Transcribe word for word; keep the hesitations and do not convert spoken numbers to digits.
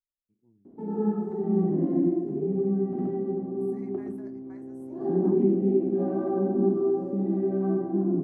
Sei, mas, mas assim,